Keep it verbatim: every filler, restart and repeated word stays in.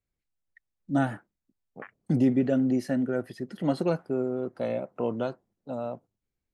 Nah, di bidang desain grafis itu termasuklah ke kayak produk, eh,